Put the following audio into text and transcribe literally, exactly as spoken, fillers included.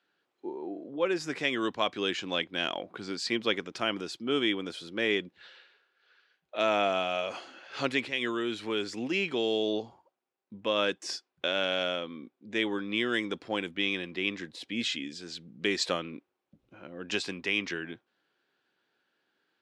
what is the kangaroo population like now? Because it seems like at the time of this movie, when this was made, uh, hunting kangaroos was legal, but um, they were nearing the point of being an endangered species, is based on, uh, or just endangered.